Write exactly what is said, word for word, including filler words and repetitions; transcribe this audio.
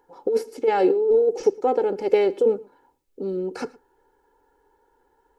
오스트리아 요 국가들은 되게 좀 음, 각